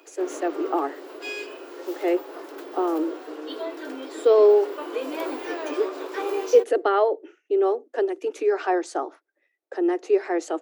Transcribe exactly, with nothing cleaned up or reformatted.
Since that we are. Okay? Um, so it's about, you know, connecting to your higher self. Connect to your higher self.